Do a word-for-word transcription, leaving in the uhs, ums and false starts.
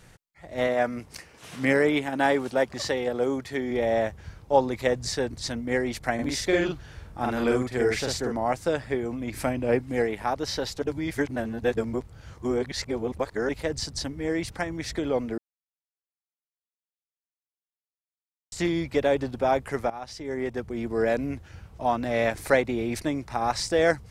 Um, Mary and I would like to say hello to uh, all the kids at St Mary's Primary School, and hello to her sister Martha, who only found out Mary had a sister that we've written in the demo who are the kids at St Mary's Primary School under to get out of the bad crevasse area that we were in on uh, Friday evening past there.